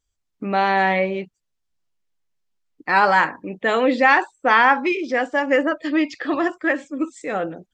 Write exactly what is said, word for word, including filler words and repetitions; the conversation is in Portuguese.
Mas, ah lá, então já sabe, já sabe exatamente como as coisas funcionam.